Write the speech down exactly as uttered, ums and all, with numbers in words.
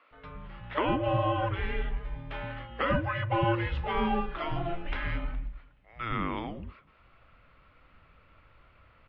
Come on in, everybody's welcome in now.